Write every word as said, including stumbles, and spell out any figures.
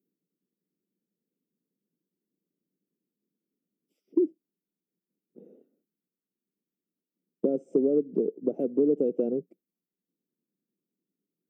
بس برضه بحب له تايتانيك.